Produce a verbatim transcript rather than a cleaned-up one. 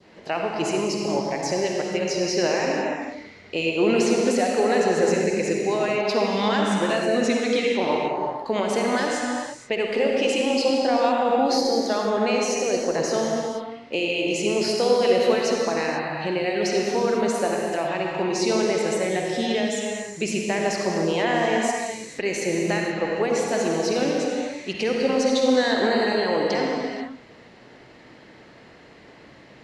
el trabajo que hicimos como fracción del Partido Acción Ciudadana, eh, uno siempre se da con una sensación de que se pudo haber hecho más, ¿verdad? Uno siempre quiere como, como hacer más, pero creo que hicimos un trabajo justo, un trabajo honesto, de corazón. Eh, hicimos todo el esfuerzo para generar los informes, para trabajar en comisiones, hacer las giras, visitar las comunidades, presentar propuestas y mociones, y creo que hemos hecho una, una gran labor ya.